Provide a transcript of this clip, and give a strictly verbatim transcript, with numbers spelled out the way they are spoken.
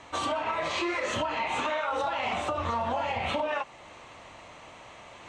Swag shit, swag, swag, swag, swag, swag.